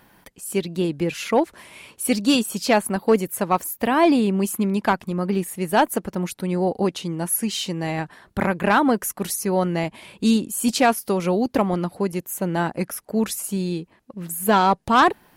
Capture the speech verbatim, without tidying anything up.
Сергей Бершов. Сергей сейчас находится в Австралии, и мы с ним никак не могли связаться, потому что у него очень насыщенная программа экскурсионная. И сейчас тоже утром он находится на экскурсии в зоопарк.